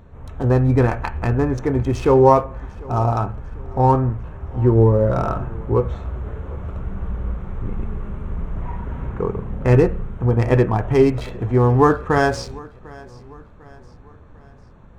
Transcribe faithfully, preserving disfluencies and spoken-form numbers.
and then you're gonna and then it's gonna just show up uh, on your uh, whoops. Go to edit. I'm going to edit my page. If you're in WordPress,